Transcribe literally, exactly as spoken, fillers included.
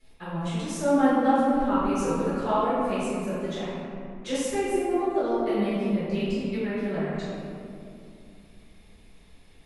I want you to sew my lovely poppies over the collared facings of the jacket, just spacing them a little and making a dainty irregularity.